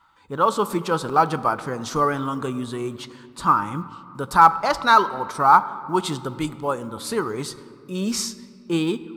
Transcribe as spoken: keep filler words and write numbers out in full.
It also features a larger battery ensuring longer usage time. The Tab S nine Ultra, which is the big boy in the series, is a